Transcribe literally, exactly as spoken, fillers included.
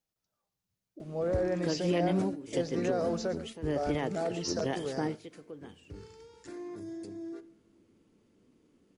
Umore nisem ez dira gauzak banalizatu behar.